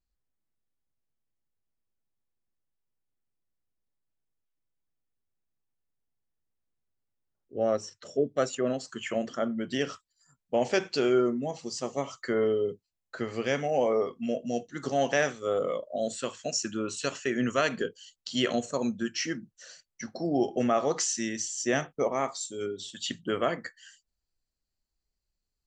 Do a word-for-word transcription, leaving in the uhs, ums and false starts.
Ouah, c'est trop passionnant ce que tu es en train de me dire. Bah, en fait, euh, moi, il faut savoir que, que vraiment, euh, mon, mon plus grand rêve euh, en surfant, c'est de surfer une vague qui est en forme de tube. Du coup, au Maroc, c'est, c'est un peu rare ce, ce type de vague.